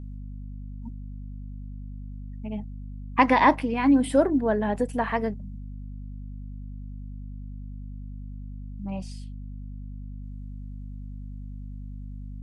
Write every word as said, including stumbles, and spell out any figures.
حاجة حاجة أكل يعني وشرب، ولا هتطلع حاجة؟ ماشي.